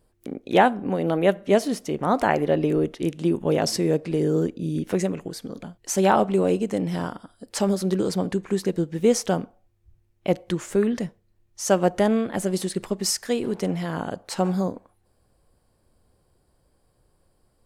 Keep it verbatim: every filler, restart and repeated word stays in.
jeg må indrømme, jeg, jeg synes, det er meget dejligt at leve et, et liv, hvor jeg søger glæde i for eksempel rusmidler. Så jeg oplever ikke den her tomhed, som det lyder, som om du pludselig er blevet bevidst om, at du følte. Så hvordan, altså hvis du skal prøve at beskrive den her tomhed.